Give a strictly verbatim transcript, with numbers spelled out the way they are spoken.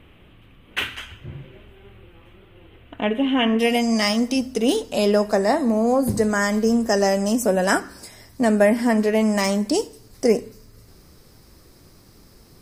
அடுத்து one ninety-three yellow color, most demanding color ni சொல்லலாம். Number one ninety-three.